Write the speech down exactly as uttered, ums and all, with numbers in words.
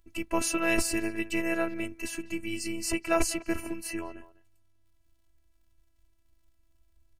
che possono essere generalmente suddivisi in sei classi per funzione.